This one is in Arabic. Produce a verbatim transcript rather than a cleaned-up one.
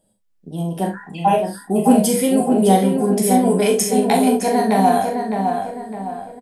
يعني كان يعني كان وكنت فين وكنت يعني وكنت فين وبقيت فين ايا كان انا